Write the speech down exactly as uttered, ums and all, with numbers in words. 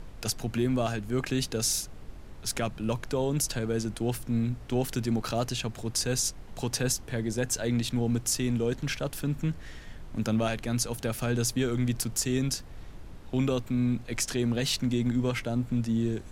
das Problem war halt wirklich, dass es gab Lockdowns, teilweise durften, durfte demokratischer Prozess, Protest per Gesetz eigentlich nur mit zehn Leuten stattfinden. Und dann war halt ganz oft der Fall, dass wir irgendwie zu zehnt Hunderten extrem Rechten gegenüberstanden, die